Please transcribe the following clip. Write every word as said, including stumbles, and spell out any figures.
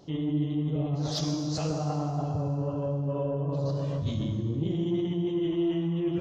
Yesus salam.